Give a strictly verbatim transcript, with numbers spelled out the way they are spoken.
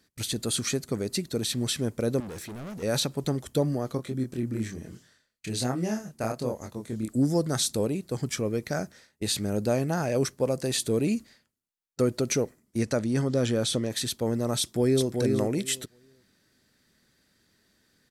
Proste to sú všetko veci, ktoré si musíme predom definovať a ja sa potom k tomu ako keby približujem. Čiže za mňa táto ako keby úvodná story toho človeka je smerodajná a ja už podľa tej story, to je to, čo je tá výhoda, že ja som, jak si spomenala, spojil, spojil ten knowledge,